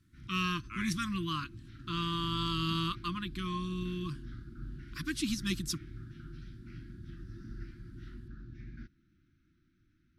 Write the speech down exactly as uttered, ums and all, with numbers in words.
Uh, but he's spending a lot. Uh, I'm gonna go. I bet you he's making some.